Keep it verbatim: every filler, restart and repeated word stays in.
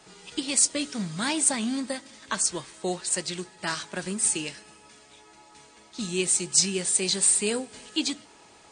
E respeito mais ainda a sua força de lutar para vencer. Que esse dia seja seu e de